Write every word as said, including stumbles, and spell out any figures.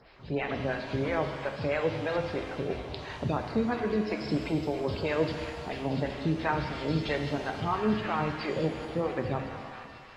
The anniversary of the failed military coup, about two hundred sixty people were killed and more than two thousand injured when the army tried to overthrow the government.